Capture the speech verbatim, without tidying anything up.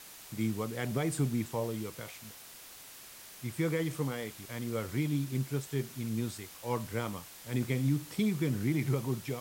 The one advice would be follow your passion. If you're graduating from I I T and you are really interested in music or drama, and you can, you think you can really do a good job